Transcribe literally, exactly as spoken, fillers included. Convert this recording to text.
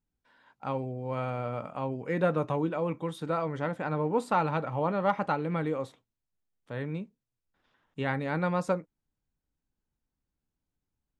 أو أو إيه ده ده طويل أوي الكورس ده، أو مش عارف إيه. أنا ببص على هدف، هو أنا رايح أتعلمها ليه أصلا؟ فاهمني؟ يعني أنا مثلا